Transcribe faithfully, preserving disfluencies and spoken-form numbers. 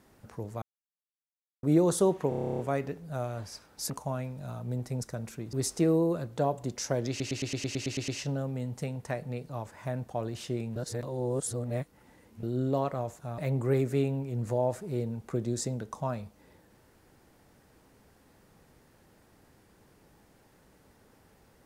provide. We also provide uh, coin uh, minting countries. We still adopt the traditional minting technique of hand polishing. There's also a lot of uh, engraving involved in producing the coin.